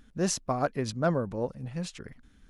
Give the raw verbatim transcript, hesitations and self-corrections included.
This spot is memorable in history.